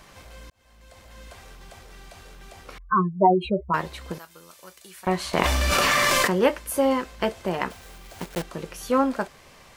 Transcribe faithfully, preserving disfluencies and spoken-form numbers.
А, да, еще парочку забыла. От Yves Rocher. Коллекция Эте. Это коллекционка.